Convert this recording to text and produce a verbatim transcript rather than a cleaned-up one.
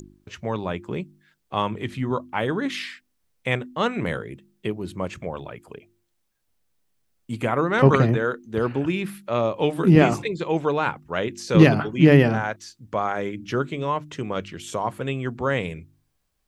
much more likely. Um, if you were Irish and unmarried, it was much more likely. You got to remember okay. their their belief uh, over yeah. these things overlap, right? So yeah. the belief yeah, yeah. that by jerking off too much, you're softening your brain